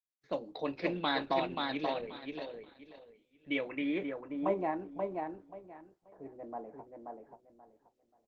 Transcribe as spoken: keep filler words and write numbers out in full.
ส่งคนขึ้นมาตอนมาตอนนี้เลยเดี๋ยวนี้ไม่งั้นไม่งั้นไม่งั้นคืนเงินมาเลยครับเงินมาเลยครับเงินมาเลยครับ